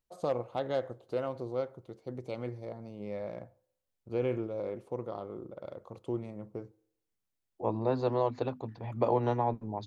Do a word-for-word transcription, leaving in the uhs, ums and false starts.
أكتر حاجة كنت بتعملها وأنت صغير كنت بتحب تعملها يعني، آه، غير ال- الفرجة على الكرتون يعني وكده؟ والله زي ما انا قلت لك كنت بحب قوي ان انا اقعد مع